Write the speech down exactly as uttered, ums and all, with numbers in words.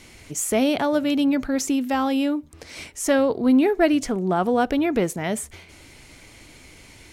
say elevating your perceived value. So when you're ready to level up in your business,